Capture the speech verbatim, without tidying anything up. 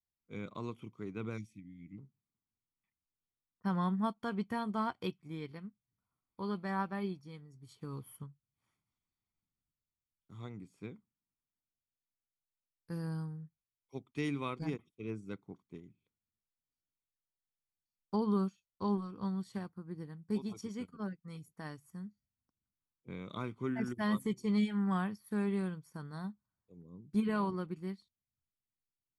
Ee, Alaturka'yı da ben seviyorum. Tamam, hatta bir tane daha ekleyelim. O da beraber yiyeceğimiz bir şey olsun. Hangisi? Ee, Kokteyl vardı ya, ya çerezle kokteyl. olur, olur. Onu şey yapabilirim. O Peki da içecek güzel. olarak ne istersin? Ee, Kaç alkollü tane var. seçeneğim var? Söylüyorum sana. Tamam. Bira olabilir.